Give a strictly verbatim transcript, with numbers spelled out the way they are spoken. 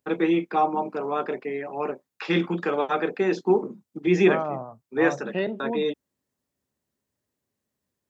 घर पे ही काम वाम करवा करके और खेल कूद करवा करके इसको बिजी रखें, हाँ, व्यस्त हाँ, रखें, ताकि